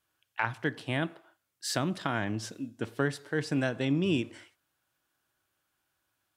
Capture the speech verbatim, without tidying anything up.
After camp, sometimes the first person that they meet